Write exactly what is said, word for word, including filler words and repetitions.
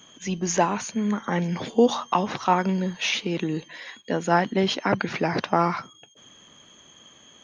Sie besaßen einen hoch aufragenden Schädel, der seitlich abgeflacht war.